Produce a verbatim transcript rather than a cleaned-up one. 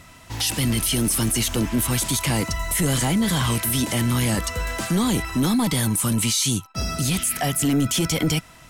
Spendet vierundzwanzig Stunden Feuchtigkeit. Für reinere Haut wie erneuert. Neu, Normaderm von Vichy. Jetzt als limitierte Entdeckung.